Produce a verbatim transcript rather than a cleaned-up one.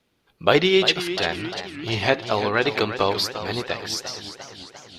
By the age of ten, he had already composed many texts.